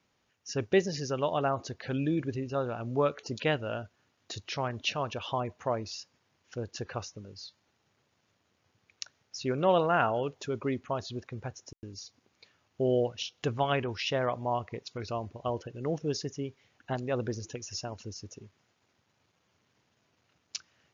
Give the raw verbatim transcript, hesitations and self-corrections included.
So businesses are not allowed to collude with each other and work together to try and charge a high price for to customers. So you're not allowed to agree prices with competitors or divide or share up markets. For example, I'll take the north of the city and the other business takes the south of the city.